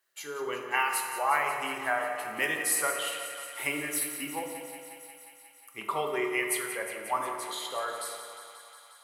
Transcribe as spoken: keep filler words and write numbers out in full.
Sure, when asked why he had committed such heinous evil, he coldly answered that he wanted to start